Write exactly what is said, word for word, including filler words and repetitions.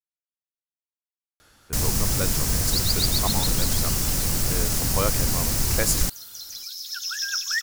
Den var ungdomslandshold, der spillede fremragende landskamp øh, som højre kant og klassisk